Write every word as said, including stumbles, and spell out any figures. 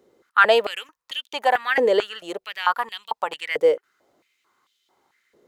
அனைவரும் திருப்திகரமான நிலையில் இருப்பதாக நம்பப்படுகிறது.